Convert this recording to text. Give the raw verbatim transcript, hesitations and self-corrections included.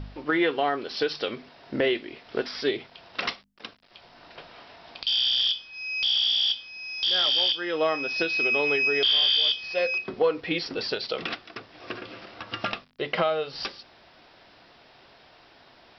re-alarm the system. Maybe. Let's see. Now, it won't re-alarm the system. It only re-alarm one set, one piece of the system. Because